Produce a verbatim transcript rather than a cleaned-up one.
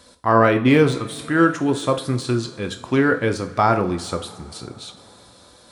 Our ideas of spiritual substances as clear as of bodily substances.